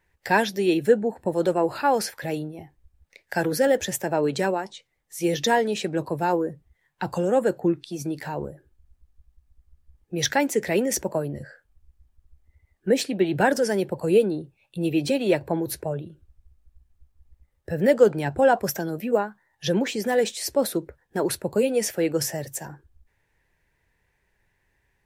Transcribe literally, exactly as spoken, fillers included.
Każdy jej wybuch powodował chaos w krainie. Karuzele przestawały działać, zjeżdżalnie się blokowały, a kolorowe kulki znikały. Mieszkańcy Krainy Spokojnych. Myśli byli bardzo zaniepokojeni i nie wiedzieli, jak pomóc Poli. Pewnego dnia Pola postanowiła, że musi znaleźć sposób na uspokojenie swojego serca.